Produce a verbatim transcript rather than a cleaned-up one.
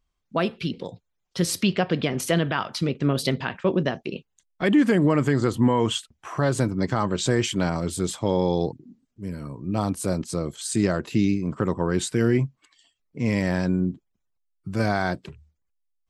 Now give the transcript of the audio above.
white people to speak up against and about to make the most impact, what would that be? I do think one of the things that's most present in the conversation now is this whole, you know, nonsense of C R T and critical race theory, and that